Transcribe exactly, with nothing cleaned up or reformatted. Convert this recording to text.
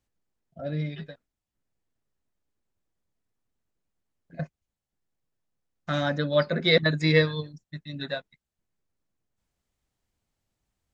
अरे ये तो- हाँ, जो वाटर की एनर्जी है वो उसमें चेंज हो जाती